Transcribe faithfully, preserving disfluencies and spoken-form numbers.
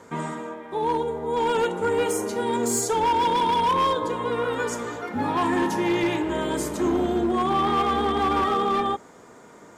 Onward, Christian soldiers, marching us to war.